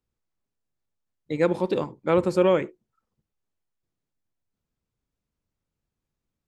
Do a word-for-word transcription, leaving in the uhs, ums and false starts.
إجابة خاطئة، جالاتا سراي.